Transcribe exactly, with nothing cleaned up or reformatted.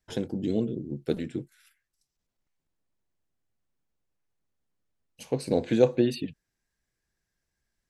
prochaine Coupe du Monde ou pas du tout? Je crois que c'est dans plusieurs pays. Si...